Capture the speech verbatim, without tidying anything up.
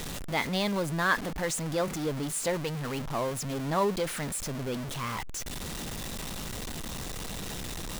That Nan was not the person guilty of disturbing her repose made no difference to the big cat.